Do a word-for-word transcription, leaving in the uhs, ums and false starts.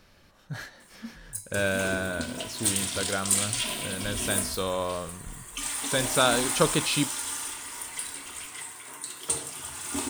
eh, su Instagram, eh, nel senso, senza ciò che ci